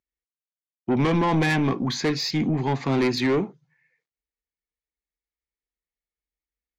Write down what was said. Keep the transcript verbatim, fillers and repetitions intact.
Au moment même où celle-ci ouvre enfin les yeux.